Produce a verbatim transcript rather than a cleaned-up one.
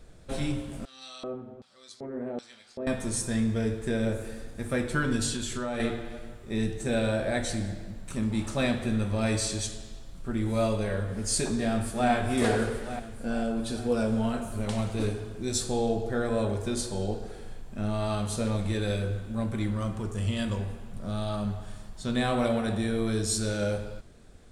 Um, I was wondering how I was going to clamp this thing, but uh, if I turn this just right, it uh, actually can be clamped in the vise just pretty well there. It's sitting down flat here, uh, which is what I want. I want the this hole parallel with this hole, um, so I don't get a rumpity rump with the handle. Um, so now what I want to do is uh,